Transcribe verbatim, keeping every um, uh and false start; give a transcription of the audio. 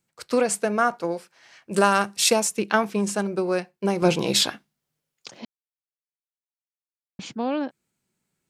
które z tematów dla Shasti Anfinsen były najważniejsze? Schmoll